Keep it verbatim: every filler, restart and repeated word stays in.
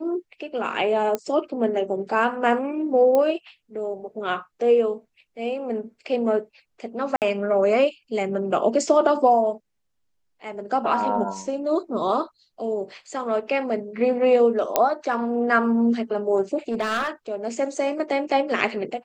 các loại ờ, sốt của mình là gồm có mắm, muối, đường, bột ngọt, tiêu. Đấy, mình khi mà thịt nó vàng rồi ấy là mình đổ cái sốt đó vô. À, mình có bỏ thêm một À, xíu nước nữa. Ồ, xong rồi cái mình riu riu lửa trong năm hoặc là mười phút gì đó, rồi nó xém xém nó tém tém lại thì mình